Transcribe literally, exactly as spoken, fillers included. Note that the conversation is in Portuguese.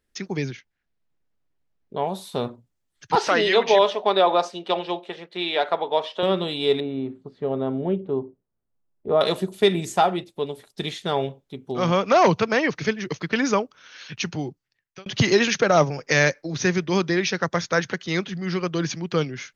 cinco vezes. Nossa. Tipo, assim, saiu eu de... gosto quando é algo assim, que é um jogo que a gente acaba gostando e ele funciona muito. Eu, eu fico feliz, sabe? Tipo, eu não fico triste, não. Tipo... Uhum. Não, eu também, eu fiquei feliz, eu fiquei felizão. Tipo, tanto que eles não esperavam. É, o servidor deles tinha capacidade pra quinhentos mil jogadores simultâneos.